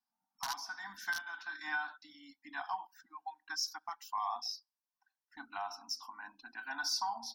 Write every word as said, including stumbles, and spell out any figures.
Außerdem förderte er die Wiederaufführung des Repertoires für Blasinstrumente der Renaissance